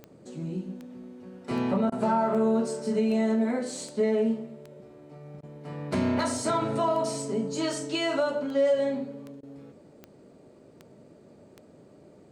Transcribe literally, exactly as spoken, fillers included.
Street, from the fire roads to the interstate. Now some folks, they just give up living.